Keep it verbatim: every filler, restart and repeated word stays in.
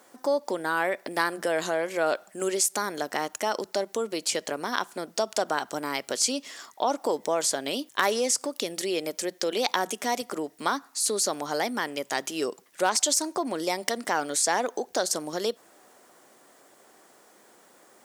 को कुनार, नानगरहर र नुरिस्तान लगायतका उत्तर पूर्वी क्षेत्रमा आफ्नो दबदबा बनाएपछि अर्को वर्ष नै आइएसको केन्द्रीय नेतृत्वले आधिकारिक रूपमा सो समूहलाई मान्यता दियो। राष्ट्रसङ्घको मूल्याङ्कनका अनुसार उक्त समूहले